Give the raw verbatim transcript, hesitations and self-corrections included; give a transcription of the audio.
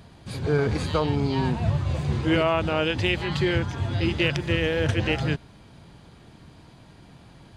Uh, is het dan... Ja, nou dat heeft natuurlijk... Ik denk de gedachte